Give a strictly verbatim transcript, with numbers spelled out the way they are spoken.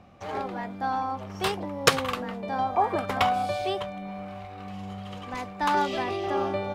Bato-bato pig. Bato-bato pig. Bato-bato